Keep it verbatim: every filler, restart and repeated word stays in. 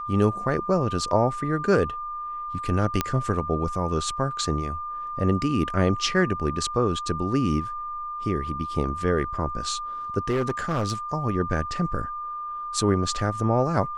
You know quite well it is all for your good. You cannot be comfortable with all those sparks in you, and indeed I am charitably disposed to believe," here he became very pompous, "that they are the cause of all your bad temper. So we must have them all out,